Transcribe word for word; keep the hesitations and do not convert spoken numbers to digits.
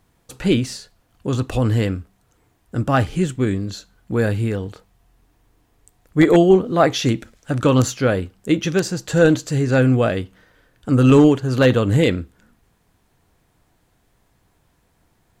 peace was upon him, and by his wounds we are healed. We all, like sheep, have gone astray. Each of us has turned to his own way, and the Lord has laid on him